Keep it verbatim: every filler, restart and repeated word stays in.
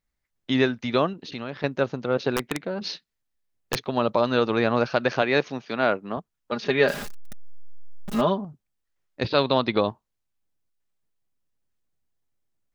Y del tirón, si no hay gente a las centrales eléctricas, es como el apagón del otro día, ¿no? Deja- dejaría de funcionar, ¿no? Con sería, ¿no? Es automático.